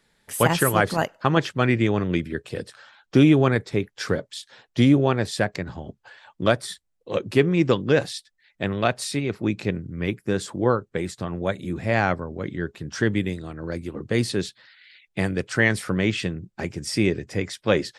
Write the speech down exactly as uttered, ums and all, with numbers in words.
What's your life? Like? How much money do you want to leave your kids? Do you want to take trips? Do you want a second home? Let's uh, give me the list and let's see if we can make this work based on what you have or what you're contributing on a regular basis. And the transformation, I can see it, it takes place.